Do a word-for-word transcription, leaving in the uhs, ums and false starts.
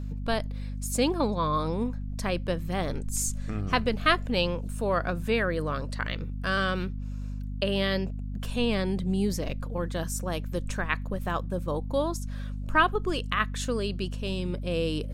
But sing-along type events mm. have been happening for a very long time. Um, and canned music, or just like the track without the vocals, probably actually became a